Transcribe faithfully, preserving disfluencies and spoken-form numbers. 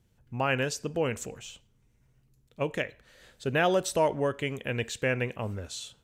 minus the buoyant force. Okay, so now let's start working and expanding on this.